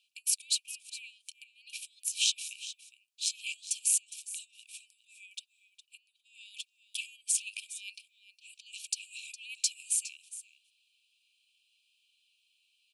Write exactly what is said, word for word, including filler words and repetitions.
Excruciating field in many forms of shipping, she held herself apart from the world, and the world, carelessly kind, had left her wholly to herself.